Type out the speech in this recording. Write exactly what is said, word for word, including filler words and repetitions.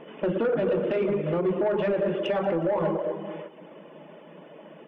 The serpent and Satan, you know, before Genesis chapter one,